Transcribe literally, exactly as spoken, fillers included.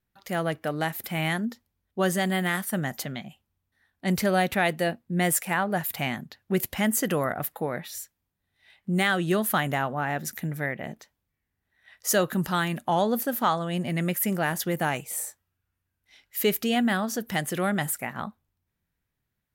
cocktail like the left hand was an anathema to me, until I tried the mezcal left hand, with Pensador, of course. Now you'll find out why I was converted. So combine all of the following in a mixing glass with ice. fifty milliliters of Pensador mezcal,